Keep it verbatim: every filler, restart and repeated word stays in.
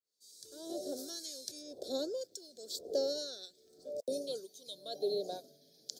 아우 간만에 여기 밤에 또 멋있다. 고인열 높은 엄마들이 막